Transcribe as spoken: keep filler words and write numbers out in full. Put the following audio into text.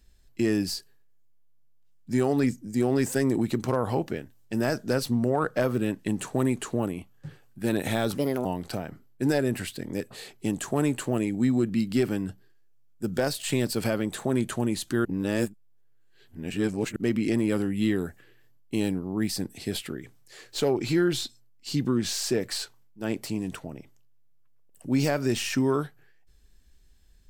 is the only the only thing that we can put our hope in. And that that's more evident in twenty twenty than it has been in a long time. Isn't that interesting? That in twenty twenty, we would be given the best chance of having twenty twenty spirit maybe any other year in recent history. So here's Hebrews six, nineteen and twenty. We have this sure